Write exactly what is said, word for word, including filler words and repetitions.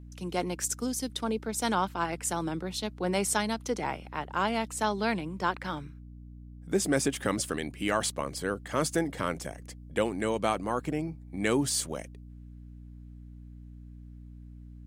can get an exclusive twenty percent off I X L membership when they sign up today at I X L learning dot com. This message comes from N P R sponsor Constant Contact. Don't know about marketing? No sweat.